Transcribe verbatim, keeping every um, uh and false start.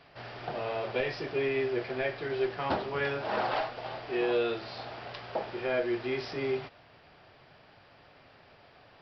Uh, basically, the connectors it comes with is you have your D C